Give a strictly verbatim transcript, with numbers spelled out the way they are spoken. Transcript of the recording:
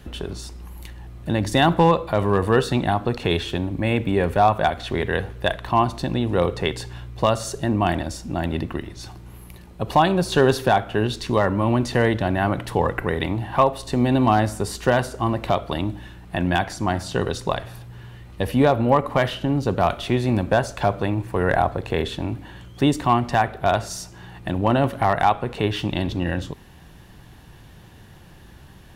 An example of a reversing application may be a valve actuator that constantly rotates plus and minus ninety degrees. Applying the service factors to our momentary dynamic torque rating helps to minimize the stress on the coupling and maximize service life. If you have more questions about choosing the best coupling for your application, please contact us and one of our application engineers